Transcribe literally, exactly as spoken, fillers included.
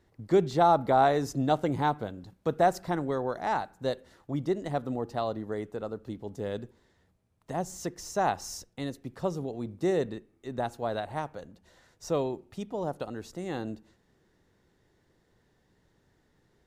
Good job, guys, nothing happened. But that's kind of where we're at, that we didn't have the mortality rate that other people did. That's success, and it's because of what we did, that's why that happened. So people have to understand